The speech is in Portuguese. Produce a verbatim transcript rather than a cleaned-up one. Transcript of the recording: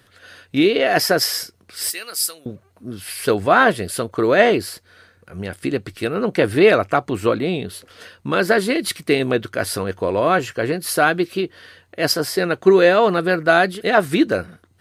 E essas cenas são selvagens, são cruéis. A minha filha pequena não quer ver, ela tapa os olhinhos. Mas a gente que tem uma educação ecológica, a gente sabe que essa cena cruel, na verdade, é a vida.